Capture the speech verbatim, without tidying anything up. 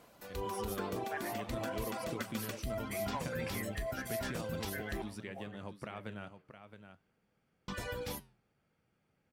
Z jedného európskeho finančného mechanizmu špeciálneho fondu zriadeného práve na, práve na